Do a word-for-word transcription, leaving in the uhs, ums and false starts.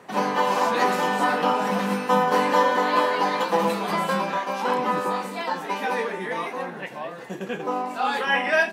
Very good.